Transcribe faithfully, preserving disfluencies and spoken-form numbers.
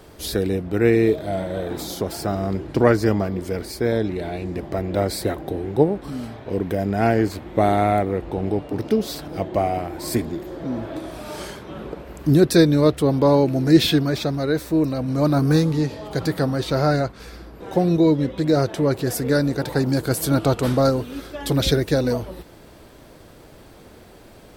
Célébrer le soixante-troisième anniversaire de l'indépendance du Congo, mm. organisé par Congo pour tous hapa Sydney. Mm. Nyote ni watu ambao mumeishi maisha marefu na mmeona mengi katika maisha haya. Kongo imepiga hatua kiasi gani katika miaka sitini na tatu ambayo tunasherehekea leo?